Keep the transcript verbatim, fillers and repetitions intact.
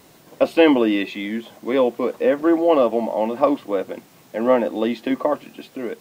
assembly issues, we'll put every one of them on a host weapon and run at least two cartridges through it.